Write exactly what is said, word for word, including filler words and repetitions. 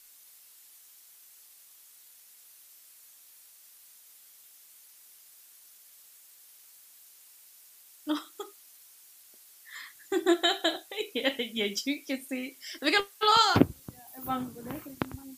Ya, ya juga sih. Tapi kalau ya, emang udah kayak gimana?